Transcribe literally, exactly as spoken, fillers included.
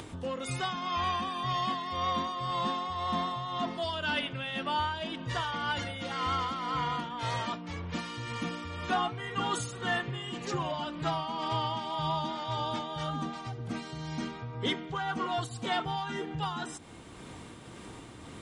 Por Zamora y Nueva Italia, caminos de Michoacán y pueblos que voy pasando.